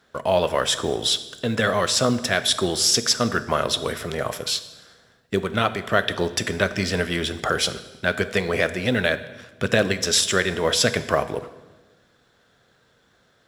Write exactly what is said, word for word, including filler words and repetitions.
for all of our schools, and there are some TAP schools six hundred miles away from the office. It would not be practical to conduct these interviews in person. Now, good thing we have the internet, but that leads us straight into our second problem.